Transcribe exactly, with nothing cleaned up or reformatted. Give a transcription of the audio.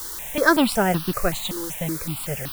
The other side of the question was then considered.